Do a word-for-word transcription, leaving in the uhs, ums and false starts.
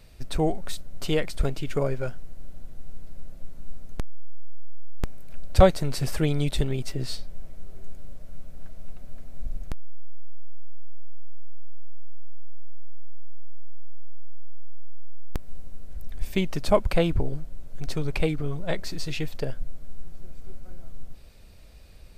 The Torx T X twenty driver. Tighten to three newton meters. Feed the top cable until the cable exits the shifter.